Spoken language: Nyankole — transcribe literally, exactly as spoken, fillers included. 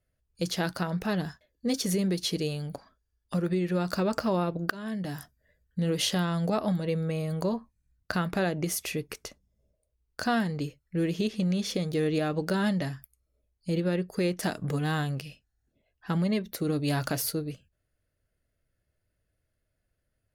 ekya Kampala n'ekizimbe kiraingwa. Orubiri rwa Kabaka wa Buganda nirushangwa omuri Mengo, Kampala District, kandi ruri haihi n'ishengyero rya Buganda eri barikweta Bulange hamwe n'ebituuro bya Kasubi.